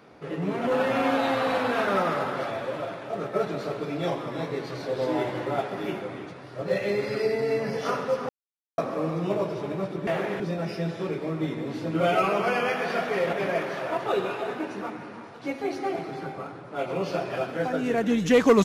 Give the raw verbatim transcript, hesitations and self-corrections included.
Vabbè, però c'è un sacco di gnocchi, non è che c'è solo... Una volta sono rimasto più in ascensore con Linus. Non lo voglio neanche sapere, ma poi ragazzi, ma che festa è questa qua? Ah, non lo sai, è la festa di Radio D J con lo